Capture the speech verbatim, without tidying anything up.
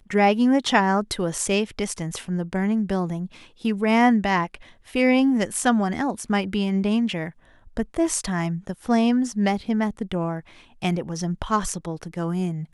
Dragging the child to a safe distance from the burning building, he ran back, fearing that someone else might be in danger. But this time the flames met him at the door, and it was impossible to go in.